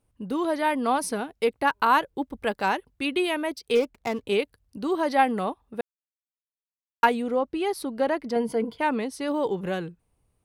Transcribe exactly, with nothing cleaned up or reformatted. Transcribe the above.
दू हजार नओ सँ एकटा आर उपप्रकार पीडीएमएच एक एन एक, दू हजार नओ आ यूरोपीय सुग्गरक जनसंख्यामे सेहो उभरल।